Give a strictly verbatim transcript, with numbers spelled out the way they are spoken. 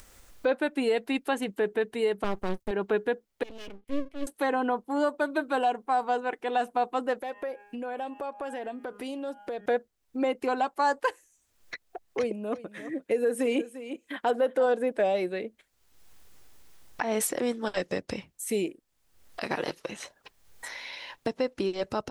Pepe pide pipas y Pepe pide papas, pero Pepe pelar pipas, pero no pudo Pepe pelar papas porque las papas de Pepe no eran papas, eran pepinos. Pepe metió la pata. Uy, no, eso sí, sí. Hazle tu a ver si te dice. A ese mismo de Pepe. Sí. Hágale pues. Pepe pide papas